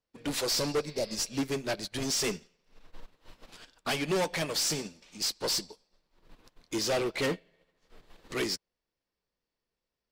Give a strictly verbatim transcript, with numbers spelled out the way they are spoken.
do for somebody that is living, that is doing sin. And you know what kind of sin is possible. Is that okay? Praise God.